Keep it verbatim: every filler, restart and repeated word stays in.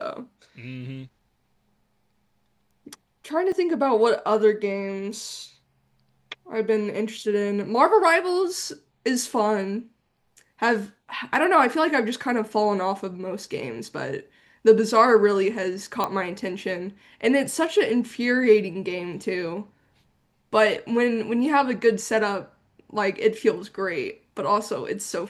So. Mm-hmm. Trying to think about what other games I've been interested in. Marvel Rivals is fun. Have I don't know, I feel like I've just kind of fallen off of most games, but the Bazaar really has caught my attention. And it's such an infuriating game too. But when when you have a good setup, like it feels great, but also it's so